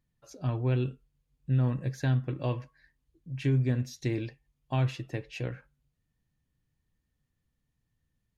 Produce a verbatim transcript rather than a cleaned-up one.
are a well-known example of Jugendstil architecture.